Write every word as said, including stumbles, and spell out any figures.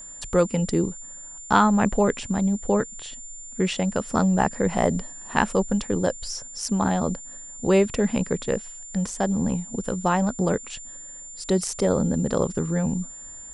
broke into. "Ah, my porch, my new porch." Grushenka flung back her head, half opened her lips, smiled, waved her handkerchief, and suddenly, with a violent lurch, stood still in the middle of the room.